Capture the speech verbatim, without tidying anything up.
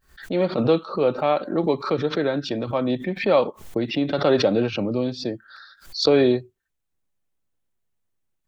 因为很多课它如果课时非常紧的话，你必须要回听它到底讲的是什么东西，所以